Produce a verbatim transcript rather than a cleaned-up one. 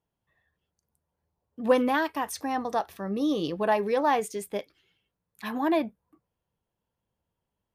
When that got scrambled up for me, what I realized is that I wanted